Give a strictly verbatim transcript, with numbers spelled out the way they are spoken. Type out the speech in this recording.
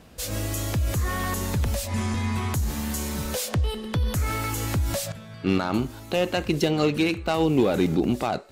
enam. Toyota Kijang L G X tahun dua ribu empat.